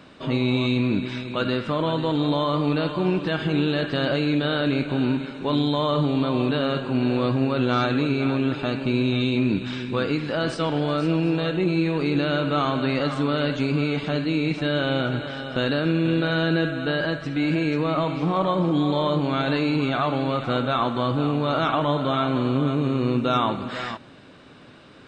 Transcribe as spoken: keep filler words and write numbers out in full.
قد فرض الله لكم تحلة أيمانكم والله مولاكم وهو العليم الحكيم وإذ أسر النبي إلى بعض أزواجه حديثا فلما نبأت به وأظهره الله عليه عرف بعضه وأعرض عن بعض